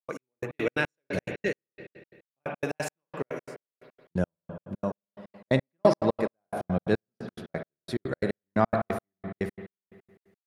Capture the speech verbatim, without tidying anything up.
what you want to do, and that's okay too. But that's not growth. No, no. And you can also look at that from a business perspective too, right? If you're not, if, if